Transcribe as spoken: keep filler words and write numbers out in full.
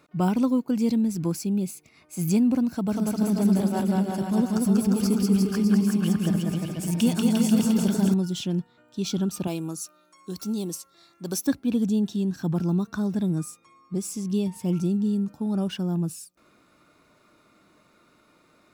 Барлық өкілдеріміз бос емес. Сізден бұрын хабарласқан адамдарға сапалы қызмет көрсетуге сізге ыңғайсыздандырғанымыз үшін кешірім сұраймыз. Өтінеміз, дыбыстық белгіден кейін хабарлама қалдырыңыз. Біз сізге сәлден кейін қоңырау шаламыз.